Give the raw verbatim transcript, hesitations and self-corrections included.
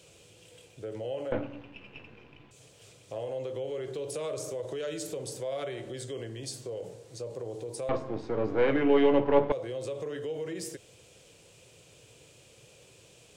demone, a on onda govori to carstvo, ako ja istom stvari izgonim isto, zapravo to carstvo se razdelilo i ono propada i on zapravo i govori istinu.